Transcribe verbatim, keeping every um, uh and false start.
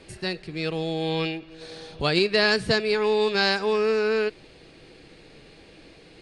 يستكبرون وإذا سمعوا ما أنزل